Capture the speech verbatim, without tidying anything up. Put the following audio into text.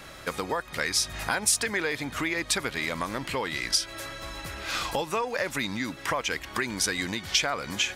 of the workplace and stimulating creativity among employees. Although every new project brings a unique challenge,